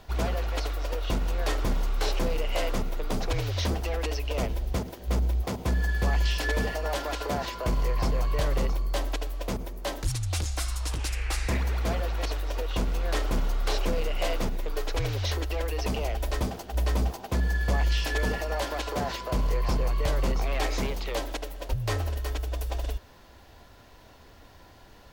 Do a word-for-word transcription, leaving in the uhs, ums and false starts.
Right at this position here, straight ahead, in between the two, there it is again. Watch, straight ahead off my flashlight there, so there it is. Right at this position here, straight ahead, in between the two, there it is again. Watch, straight ahead off my flashlight there, so there it is. Oh yeah, I see it too.